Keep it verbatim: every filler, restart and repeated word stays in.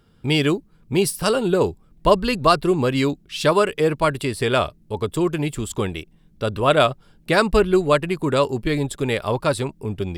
మీరు మీ స్థలంలో public bathroom మరియు షవర్ ఏర్పాటు చేసేలా ఒక చోటుని చూసుకోండి, తద్వారా క్యాంపర్లు వాటిని కూడా ఉపయోగించుకునే అవకాశం ఉంటుంది.